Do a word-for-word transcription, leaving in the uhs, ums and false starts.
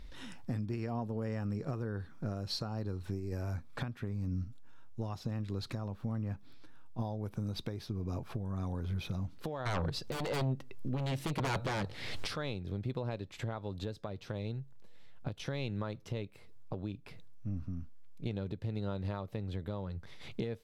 and be all the way on the other uh, side of the uh, country in Los Angeles, California, all within the space of about four hours or so. Four hours. And and when you think about that, trains, when people had to travel just by train, a train might take a week, mm-hmm. you know, depending on how things are going. If